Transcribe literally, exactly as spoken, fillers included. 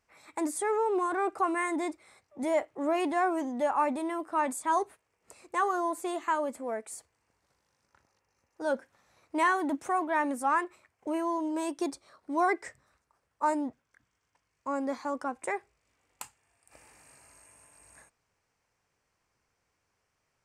And the servo motor commanded the radar with the Arduino card's help. Now we will see how it works. Look, now the program is on. We will make it work on, on the helicopter.